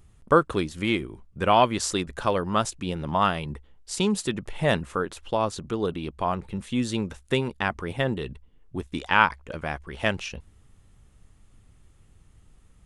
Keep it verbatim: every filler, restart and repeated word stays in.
Berkeley's view, that obviously the color must be in the mind, seems to depend for its plausibility upon confusing the thing apprehended with the act of apprehension.